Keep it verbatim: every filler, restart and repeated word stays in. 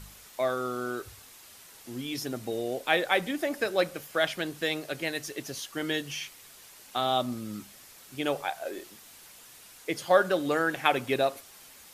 are reasonable. I, I do think that like the freshman thing, again, it's it's a scrimmage. Um, you know, I, it's hard to learn how to get up